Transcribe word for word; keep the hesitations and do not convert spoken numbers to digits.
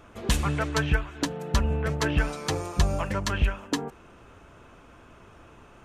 Under pressure, under pressure, under pressure.